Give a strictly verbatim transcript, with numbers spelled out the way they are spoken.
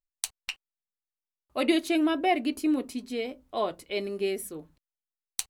Odiochieng' maber gi timo tije ot en ngeso.